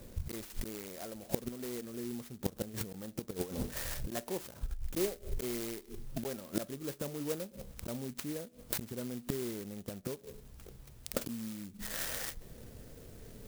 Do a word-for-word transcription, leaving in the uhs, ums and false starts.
este, a lo mejor no le, no le dimos importancia en ese momento, pero bueno, la cosa que, eh, bueno, la película está muy buena, está muy chida, sinceramente me encantó, y